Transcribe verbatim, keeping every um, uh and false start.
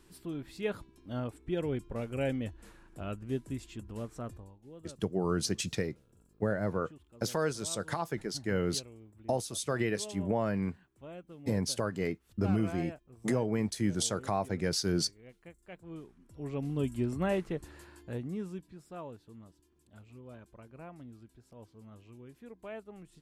Приветствую всех в первой программе две тысячи двадцатого года. Doors that you take wherever. As far as the sarcophagus goes, also Stargate S G one and Stargate the movie go into the sarcophaguses. Как вы уже многие знаете, не записалась у нас живая программа, не записался у нас живой эфир, поэтому